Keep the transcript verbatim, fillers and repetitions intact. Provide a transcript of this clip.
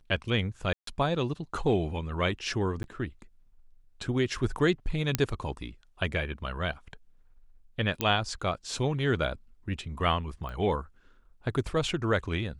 At length I spied a little cove on the right shore of the creek, to which with great pain and difficulty I guided my raft, and at last got so near that, reaching ground with my oar, I could thrust her directly in.